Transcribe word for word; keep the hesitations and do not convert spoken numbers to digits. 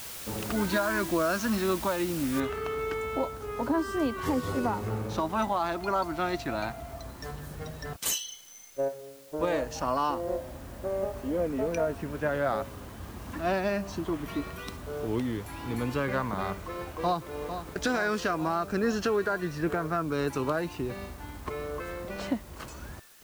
顾佳瑞果然是你这个怪力女。我我看是你太虚吧。少废话，还不跟老板商议起来？喂，傻拉。因为你又要欺负佳瑞啊？哎哎，伸手不提。无语，你们在干嘛？哦哦，这还用想吗？肯定是这位大姐急着干饭呗，走吧，一起。切。